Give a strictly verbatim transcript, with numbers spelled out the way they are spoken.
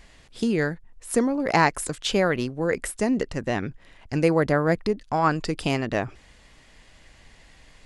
Here, similar acts of charity were extended to them, and they were directed on to Canada.